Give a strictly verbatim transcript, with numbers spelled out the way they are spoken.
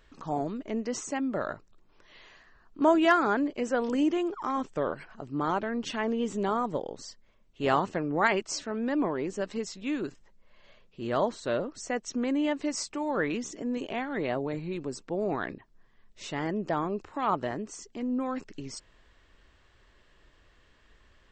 home in December. Mo Yan is a leading author of modern Chinese novels. He often writes from memories of his youth. He also sets many of his stories in the area where he was born, Shandong Province in northeast